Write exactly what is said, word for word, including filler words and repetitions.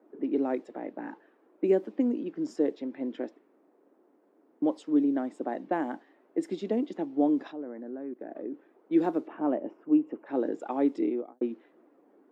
that you liked about that. The other thing that you can search in Pinterest, what's really nice about that is because you don't just have one colour in a logo, you have a palette, a suite of colours. I do. I